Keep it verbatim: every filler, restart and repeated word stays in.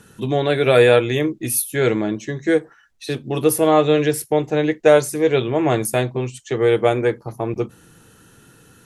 Bunu ona göre ayarlayayım istiyorum hani. Çünkü işte burada sana az önce spontanelik dersi veriyordum ama hani sen konuştukça böyle ben de kafamda